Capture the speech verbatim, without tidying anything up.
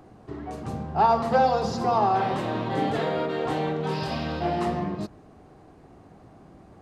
umbrella sky.